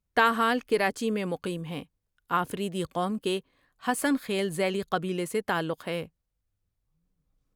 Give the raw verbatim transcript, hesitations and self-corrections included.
تاحال کراچی میں مقیم ہیں آفریدی قوم کے حسن خیل ذیلی قبیلے سے تعلق ہے ۔